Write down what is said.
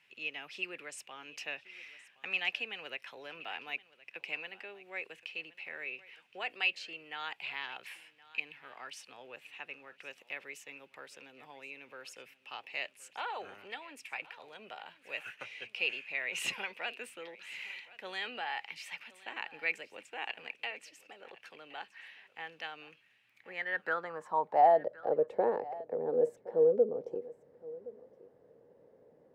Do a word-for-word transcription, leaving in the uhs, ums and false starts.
you know, he would respond to, I mean, I came in with a kalimba. I'm like, okay, I'm going to go right with Katy Perry. What might she not have in her arsenal with having worked with every single person in the whole universe of pop hits? Oh, no one's tried kalimba with Katy Perry. So I brought this little kalimba, and she's like, what's that? And Greg's like, what's that? I'm like, oh, it's just my little kalimba. And um, we ended up building this whole bed of a track around this kalimba motif.